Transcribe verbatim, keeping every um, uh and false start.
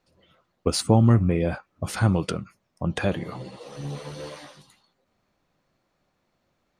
was former mayor of Hamilton, Ontario.